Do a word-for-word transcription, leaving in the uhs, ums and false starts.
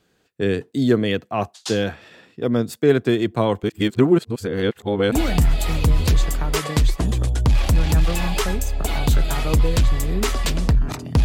Eh, I och med att eh, ja, men spelet i Powerplay är otroligt så ser jag helt K V.